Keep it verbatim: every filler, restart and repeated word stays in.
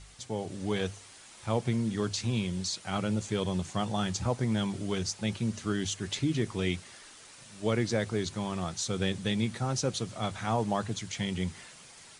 with helping your teams out in the field on the front lines, helping them with thinking through strategically what exactly is going on. So they, they need concepts of, of how markets are changing.